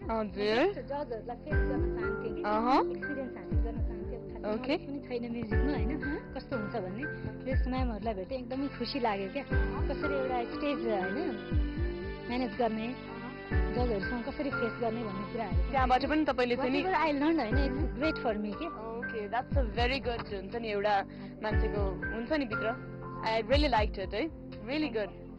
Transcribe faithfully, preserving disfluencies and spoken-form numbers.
हजुर जजहरुलाई फेस गर्न चाहन्थे अह एक्सपीरियन्स हासिल गर्न चाहन्थे ओके पनि छैन म्युजिकमा हैन कस्तो हुन्छ भन्ने त्यस म्यामहरुलाई भेटे एकदमै खुसी लाग्यो के कसरी एउटा स्टेज हैन म्यानेज गर्ने जजहरुसँग कसरी फेस गर्ने भन्ने कुराहरु त्यहाँबाट पनि तपाईले चाहिँ नि I learn Hahn it's great फर मी के okay that's a very good हुन्छ नि एउटा मान्छेको हुन्छ नि भित्र आई रियली लाइक्ड इट है रियली गुड